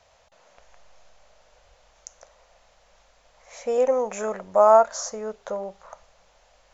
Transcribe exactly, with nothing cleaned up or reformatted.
фильм джульбарс ютуб